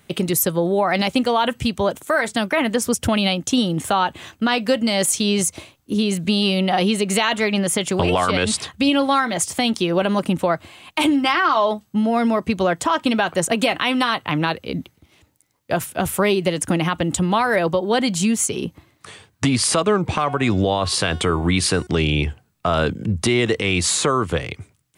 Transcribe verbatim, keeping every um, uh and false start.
It can do civil war. And I think a lot of people at first, now granted, this was twenty nineteen, thought, my goodness, he's he's being, uh, he's exaggerating the situation. Alarmist. Being alarmist. Thank you. What I'm looking for. And now more and more people are talking about this. Again, I'm not, I'm not af- afraid that it's going to happen tomorrow, but what did you see? The Southern Poverty Law Center recently uh, did a survey